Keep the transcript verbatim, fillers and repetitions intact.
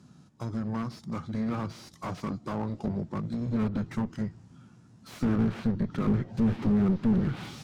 Además, las ligas asaltaban como pandillas de choque sedes sindicales y estudiantiles.